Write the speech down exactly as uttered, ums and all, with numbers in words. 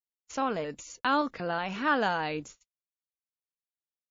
solids, alkali halides.